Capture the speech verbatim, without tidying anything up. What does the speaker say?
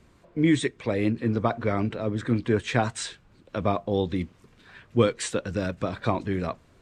music playing in the background. I was going to do a chat about all the works that are there, but I can't do that.